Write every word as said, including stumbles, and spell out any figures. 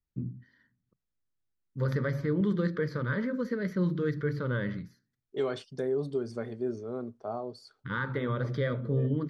Você vai ser um dos dois personagens ou você vai ser os dois personagens? Eu acho que daí os dois vai revezando e tal. Ah, tem horas que é com um,